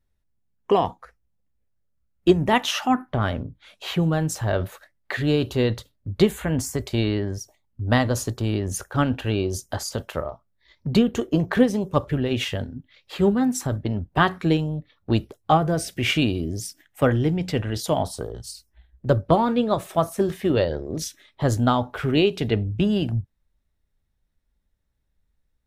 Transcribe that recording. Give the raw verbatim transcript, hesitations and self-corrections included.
clock. In that short time, humans have created different cities, megacities, countries, et cetera. Due to increasing population, humans have been battling with other species for limited resources. The burning of fossil fuels has now created a big